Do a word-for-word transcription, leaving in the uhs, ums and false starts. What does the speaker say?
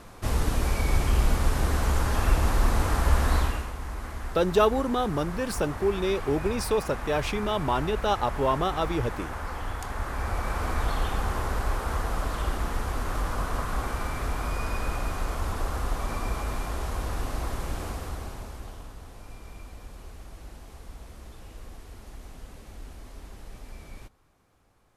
તંજાવુરમાં મંદિર સંકુલને ઓગણીસો સત્યાશીમાં માન્યતા આપવામાં આવી હતી.